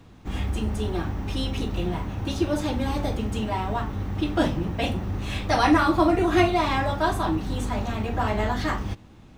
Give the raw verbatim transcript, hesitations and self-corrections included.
จริงๆอ่ะพี่ผิดเองแหละที่คิดว่าใช้ไม่ได้แต่จริงๆแล้วอ่ะพี่เปิดไม่เป็นแต่ว่าน้องเขามาดูให้แล้วแล้วก็สอนวิธีใช้งานเรียบร้อยแล้วล่ะค่ะ